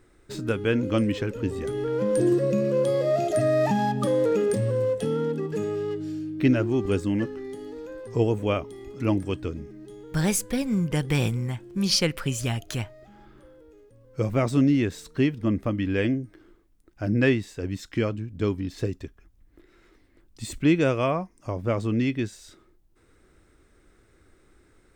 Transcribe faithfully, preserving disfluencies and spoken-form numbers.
da ben gant Michel Priziat. Kenavo brezhonok, au revoir, langue bretonne. Brespen da ben, Michel Priziak. Ur varzoni e skrift gant famileng, a neiz a viskurdu daouvil seitek. Displeg a ra ar varzonigez